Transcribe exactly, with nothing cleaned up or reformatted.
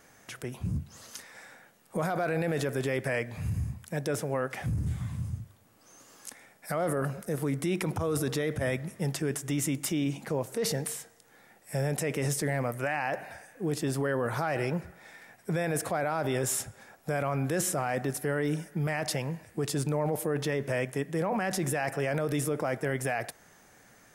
Well, how about an image of the JPEG? That doesn't work. However, if we decompose the JPEG into its D C T coefficients and then take a histogram of that, which is where we're hiding, then it's quite obvious that on this side it's very matching, which is normal for a JPEG. They, they don't match exactly. I know these look like they're exact.